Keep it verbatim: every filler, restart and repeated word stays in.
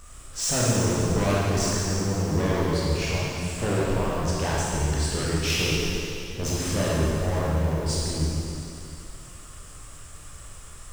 Suddenly, the broad whiskers of the moon rose and shone full upon his ghastly, distorted shape as he fled with more and more speed.